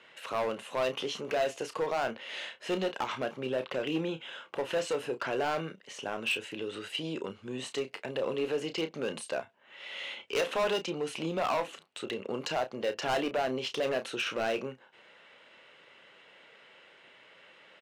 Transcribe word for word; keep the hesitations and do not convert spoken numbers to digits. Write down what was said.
frauenfreundlichen Geist des Koran, findet Ahmad Milad Karimi, Professor für Kalam, islamische Philosophie und Mystik an der Universität Münster. Er fordert die Muslime auf, zu den Untaten der Taliban nicht länger zu schweigen